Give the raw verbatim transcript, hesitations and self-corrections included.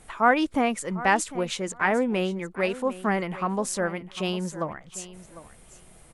Hearty thanks and best wishes. I remain your grateful friend and humble servant, James Lawrence.